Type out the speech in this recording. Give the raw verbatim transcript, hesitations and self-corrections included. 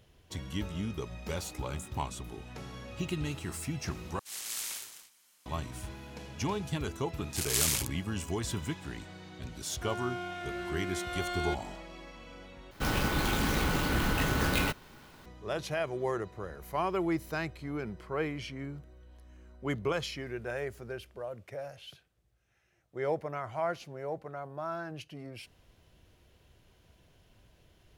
to give you the best life possible. He can make your future bright life. Join Kenneth Copeland today on the Believer's Voice of Victory and discover the greatest gift of all. Let's have a word of prayer. Father, we thank you and praise you. We bless you today for this broadcast. We open our hearts and we open our minds to you.